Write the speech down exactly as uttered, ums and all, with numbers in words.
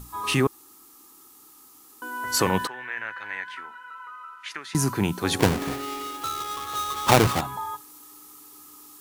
日はその透明な輝きをひとしずくに閉じ込めて、ハルファン